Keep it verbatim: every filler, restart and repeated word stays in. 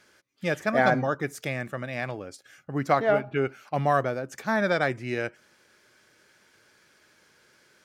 Yeah, it's kind of and, like a market scan from an analyst. Or we talked yeah. to, to Amar about that. It's kind of that idea.